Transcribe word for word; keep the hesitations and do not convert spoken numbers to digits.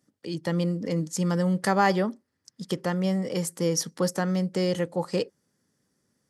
y también encima de un caballo, y que también, este, supuestamente recoge